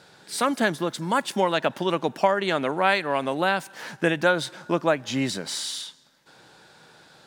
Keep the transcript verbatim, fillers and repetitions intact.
sometimes looks much more like a political party on the right or on the left than it does look like Jesus.